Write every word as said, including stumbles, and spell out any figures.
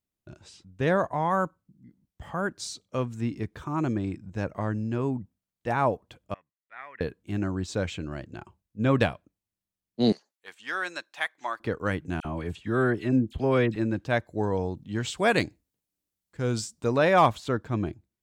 There are parts of the economy that are no doubt about it in a recession right now. No doubt. Mm. If you're in the tech market right now, if you're employed in the tech world, you're sweating because the layoffs are coming.